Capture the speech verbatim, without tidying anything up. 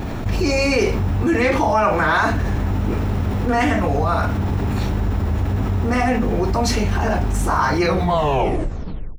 พี่มันไม่พอหรอกนะแม่หนูอ่ะแม่หนูต้องใช้ค่ารักษาเยอะมาก